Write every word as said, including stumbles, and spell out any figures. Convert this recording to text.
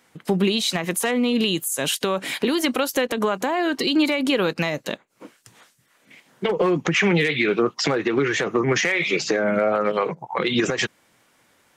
публично, официальные лица, что люди просто это глотают и не реагируют на это. Ну, почему не реагируют? Вот смотрите, вы же сейчас возмущаетесь, и, значит,